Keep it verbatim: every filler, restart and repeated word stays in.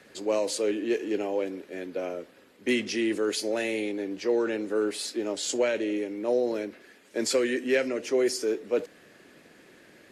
as well. So, you, you know, and, and uh, B G versus Lane and Jordan versus, you know, Sweaty and Nolan. And so you, you have no choice to, but